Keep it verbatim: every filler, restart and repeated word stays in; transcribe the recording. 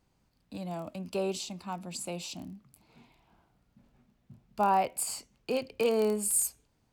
you know, engaged in conversation. But it is